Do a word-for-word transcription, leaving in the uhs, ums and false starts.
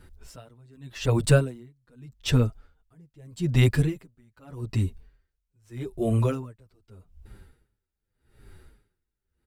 सार्वजनिक शौचालये गलिच्छ आणि त्यांची देखरेख बेकार होती, जे ओंगळ वाटत होतं.